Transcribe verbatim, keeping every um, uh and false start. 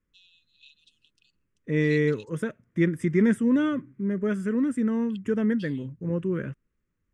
Eh, o sea, tien- si tienes una, me puedes hacer una, si no, yo también tengo, como tú veas.